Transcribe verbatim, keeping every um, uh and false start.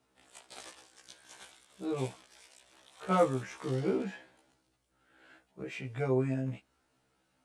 little cover screws, which should go in